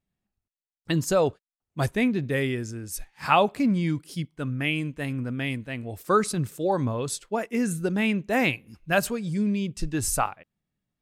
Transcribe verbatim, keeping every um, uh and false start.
And so my thing today is, is how can you keep the main thing the main thing? Well, first and foremost, what is the main thing? That's what you need to decide.